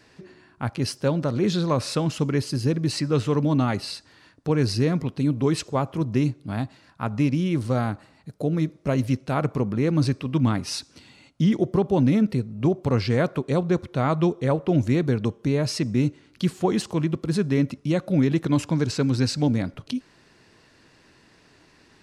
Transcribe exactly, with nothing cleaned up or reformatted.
a questão da legislação sobre esses herbicidas hormonais. Por exemplo, tem o dois quatro D, não é? A deriva, como para evitar problemas e tudo mais. E o proponente do projeto é o deputado Elton Weber, do P S B, que foi escolhido presidente, e é com ele que nós conversamos nesse momento.